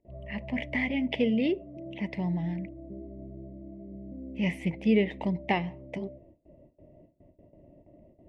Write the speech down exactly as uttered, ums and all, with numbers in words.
a portare anche lì la tua mano e a sentire il contatto